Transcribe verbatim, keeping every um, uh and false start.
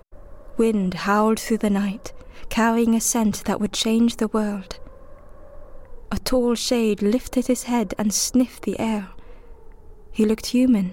Wind howled through the night, carrying a scent that would change the world. A tall shade lifted his head and sniffed the air. He looked human.